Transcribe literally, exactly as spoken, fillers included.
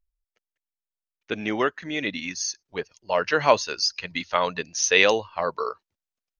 The newer communities with larger houses can be found in Sail Harbor.